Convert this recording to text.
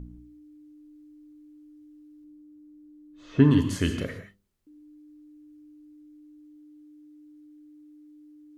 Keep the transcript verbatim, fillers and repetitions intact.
死について。